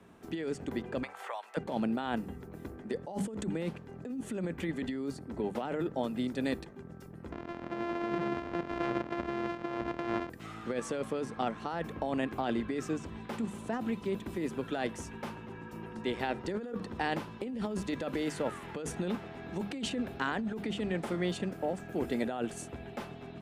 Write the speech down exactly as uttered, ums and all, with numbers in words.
appears to be coming from the common man. They offer to make inflammatory videos go viral on the internet, where surfers are hired on an hourly basis to fabricate Facebook likes. They have developed an in-house database of personal, vocation and location information of sporting adults.